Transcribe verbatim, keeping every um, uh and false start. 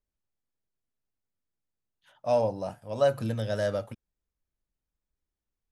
اه والله والله كلنا غلابه.